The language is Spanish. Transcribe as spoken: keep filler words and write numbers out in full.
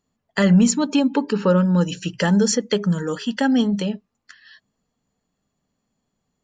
al mismo tiempo que fueron modificándose tecnológicamente,